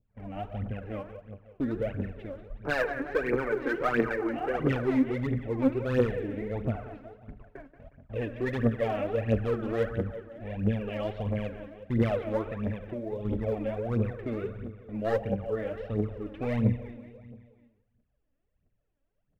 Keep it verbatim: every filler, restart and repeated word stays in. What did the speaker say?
And I think that helped figure that niche out. Right, you said you went to Tony Haywood. Yeah, we, we, get, we went to the head one time. They had three different guys. They had no director, and then they also had two guys working. They had four others going down where they could and marking the rest. So between